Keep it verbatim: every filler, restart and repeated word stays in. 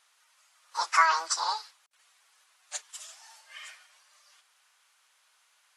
You going to?